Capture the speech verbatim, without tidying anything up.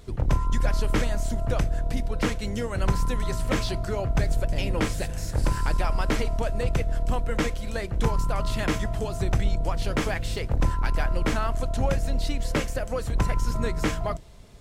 You got your fans souped up, people drinking urine, a mysterious flex. Your girl begs for anal sex. I got my tape butt naked, pumping Ricky Lake, dog style champ. You pause it, beat, watch her crack shake. I got no time for toys and cheap snakes that Royce with Texas niggas. My